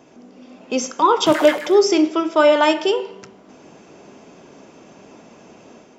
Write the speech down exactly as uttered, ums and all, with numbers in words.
Is all chocolate too sinful for your liking?